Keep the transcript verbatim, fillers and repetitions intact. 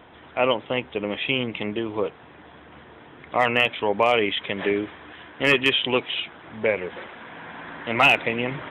I don't think that a machine can do what our natural bodies can do, and it just looks better, in my opinion.